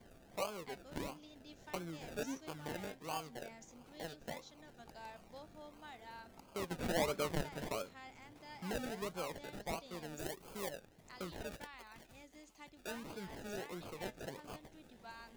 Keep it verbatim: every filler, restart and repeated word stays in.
Originally defined as swimmers in pretty fashionable garb, boho mara, hair and the tails. Alibaba, age thirty-one years, and twenty-one.